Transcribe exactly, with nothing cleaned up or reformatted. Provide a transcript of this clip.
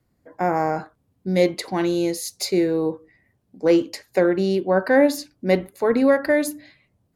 uh, mid-twenties to late thirty workers, mid-forty workers,